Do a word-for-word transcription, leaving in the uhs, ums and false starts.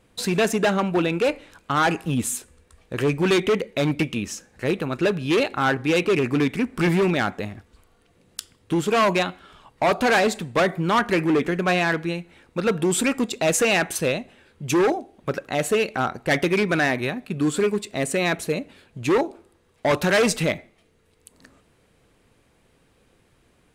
सीधा सीधा हम बोलेंगे are is, regulated entities, right, मतलब ये आरबीआई के रेगुलेटरी प्रीव्यू में आते हैं। दूसरा हो गया authorised but not regulated by RBI, मतलब दूसरे कुछ ऐसे एप्स है जो, मतलब ऐसे कैटेगरी बनाया गया कि दूसरे कुछ ऐसे एप्स है जो ऑथराइज्ड है